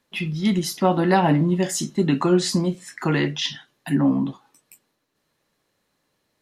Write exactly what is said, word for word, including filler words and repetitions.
Il a étudié l'histoire de l'art à l'université de Goldsmiths College à Londres.